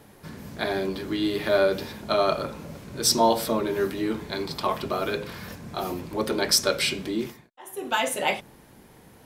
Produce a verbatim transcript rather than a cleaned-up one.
and we had uh, a small phone interview and talked about it, um, what the next step should be. Best advice that I